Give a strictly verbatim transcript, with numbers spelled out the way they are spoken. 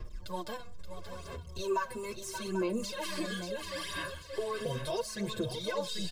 Ich mag nicht zu viele Menschen. Und trotzdem studierst